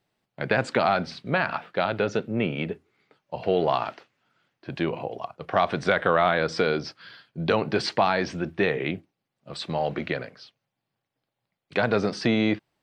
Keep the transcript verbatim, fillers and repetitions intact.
Right? That's God's math. God doesn't need a whole lot to do a whole lot. The prophet Zechariah says, don't despise the day of small beginnings. God doesn't see